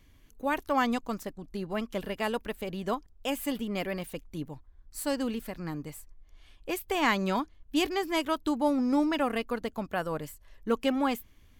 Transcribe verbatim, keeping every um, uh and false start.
Cuarto año consecutivo en que el regalo preferido es el dinero en efectivo. Soy Duli Fernández. Este año, Viernes Negro tuvo un número récord de compradores, lo que muestra